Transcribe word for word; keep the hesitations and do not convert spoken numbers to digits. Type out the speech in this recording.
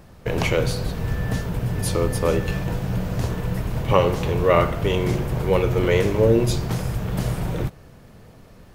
interest. So it's like punk and rock being one of the main ones.